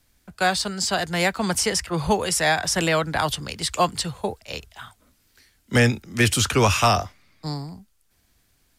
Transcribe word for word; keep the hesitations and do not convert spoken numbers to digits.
gør sådan så, at når jeg kommer til at skrive H S R, så laver den det automatisk om til H A R. Men hvis du skriver har, mm.